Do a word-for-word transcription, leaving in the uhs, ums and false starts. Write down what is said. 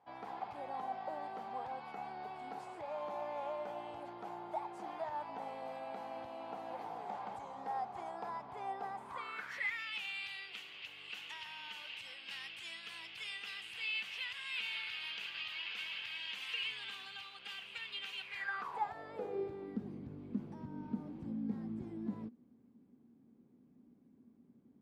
Get on earth and work if you say that you love me. Didn't I, didn't I, didn't I see you crying? Oh, didn't I, didn't I, didn't I see you crying? Feeling all alone without a friend, you know you feel like dying.